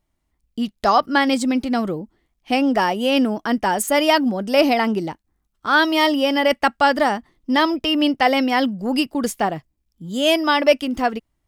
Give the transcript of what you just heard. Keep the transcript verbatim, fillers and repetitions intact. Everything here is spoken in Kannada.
ಈ ಟಾಪ್ ಮ್ಯಾನೆಜ್ಮೆಂಟಿನವ್ರು ಹೆಂಗ ಏನು ಅಂತ ಸರಿಯಾಗ್ ಮೊದ್ಲೇ ಹೇಳಂಗಿಲ್ಲಾ ಆಮ್ಯಾಲ್ ಏನರೇ ತಪ್ಪಾದ್ರ ನಮ್ ಟೀಮಿನ್ ತಲಿ ಮ್ಯಾಲ್ ಗೂಗಿ ಕೂಡಸ್ತಾರ, ಏನ್ ಮಾಡ್ಬೇಕ್ ಇಂಥಾವ್ರಿಗಿ.